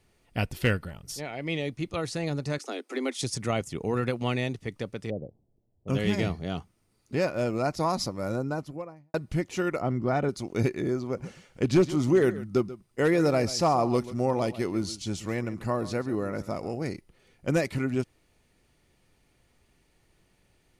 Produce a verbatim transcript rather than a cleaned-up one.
at the fairgrounds. Yeah, I mean, people are saying on the text line, pretty much just a drive-through. Ordered at one end, picked up at the other. Well, okay. There you go, yeah. Yeah, uh, that's awesome, and that's what I had pictured. I'm glad it's it is. It just was weird. The area that I saw looked more like it was just random cars everywhere, and I thought, well, wait. And that could have just